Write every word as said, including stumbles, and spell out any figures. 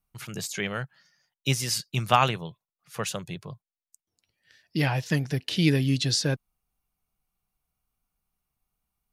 from the streamer is just invaluable for some people. Yeah, I think the key that you just said